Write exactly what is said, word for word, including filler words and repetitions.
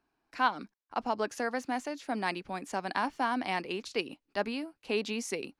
com. A public service message from ninety point seven F M and H D, W K G C.